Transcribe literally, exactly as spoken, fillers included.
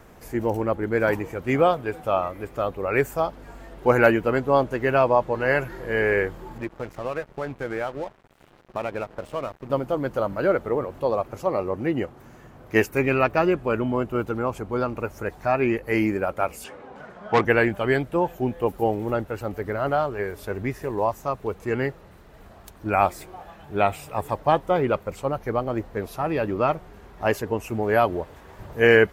Hicimos una primera iniciativa de esta, de esta naturaleza, pues el Ayuntamiento de Antequera va a poner eh, dispensadores, fuentes de agua, para que las personas, fundamentalmente las mayores, pero bueno, todas las personas, los niños, que estén en la calle, pues en un momento determinado se puedan refrescar y, e hidratarse. Porque el Ayuntamiento, junto con una empresa antequerana de servicios, Loaza, pues tiene las, las azafatas y las personas que van a dispensar y ayudar a ese consumo de agua. Eh,